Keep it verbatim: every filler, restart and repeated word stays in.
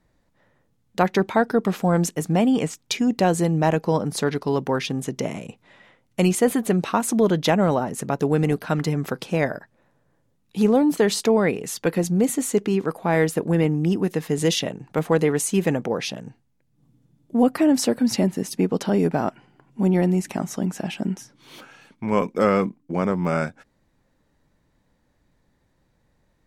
Doctor Parker performs as many as two dozen medical and surgical abortions a day, and he says it's impossible to generalize about the women who come to him for care. He learns their stories because Mississippi requires that women meet with a physician before they receive an abortion. What kind of circumstances do people tell you about when you're in these counseling sessions? Well, uh, one of my